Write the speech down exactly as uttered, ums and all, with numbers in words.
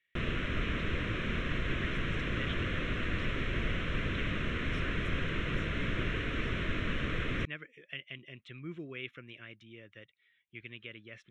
Never and, and and to move away from the idea that you're going to get a yes